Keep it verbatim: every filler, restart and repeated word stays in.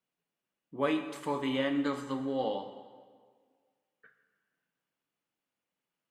Wait for the end of the war.